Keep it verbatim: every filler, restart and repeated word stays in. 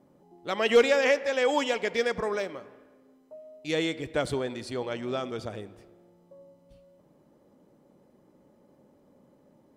La mayoría de gente le huye al que tiene problemas. Y ahí es que está su bendición, ayudando a esa gente.